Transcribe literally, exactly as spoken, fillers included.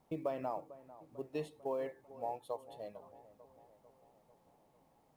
by now, Buddhist poet monks of China.